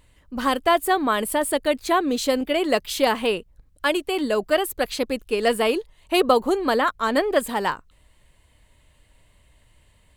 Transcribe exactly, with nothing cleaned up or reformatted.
भारताचं माणसासकटच्या मिशनकडे लक्ष आहे आणि ते लवकरच प्रक्षेपित केलं जाईल हे बघून मला आनंद झाला.